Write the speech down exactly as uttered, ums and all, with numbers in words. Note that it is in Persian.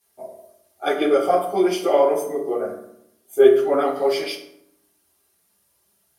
اگه بخواد خودش تعارف میکنه. فکر کنم خوشش